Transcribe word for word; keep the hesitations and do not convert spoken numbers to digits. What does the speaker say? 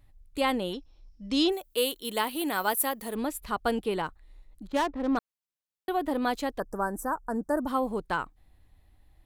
त्याने दीन ए इलाही नावाचा धर्म स्थापन केला, ज्या धर्मात सर्व धर्माच्या तत्त्वांचा अंतर्भाव होता.